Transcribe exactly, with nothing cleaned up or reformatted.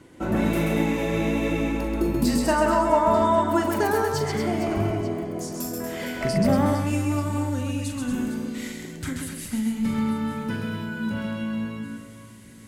Just out of walk without your hands, 'cause mom, you always were the perfect thing.